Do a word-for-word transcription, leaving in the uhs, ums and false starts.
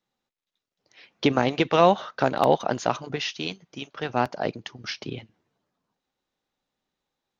Gemeingebrauch kann auch an Sachen bestehen, die im Privateigentum stehen.